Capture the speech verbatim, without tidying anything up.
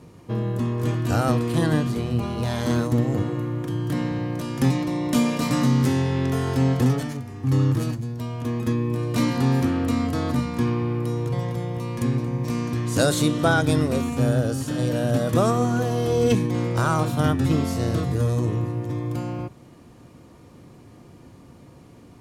called Kennedy. So she bargained with the sailor boy, all for a piece of gold.